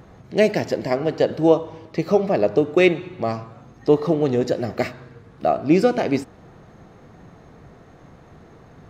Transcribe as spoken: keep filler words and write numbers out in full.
Ngay cả trận thắng và trận thua thì không phải là tôi quên mà tôi không có nhớ trận nào cả. Đó, lý do tại vì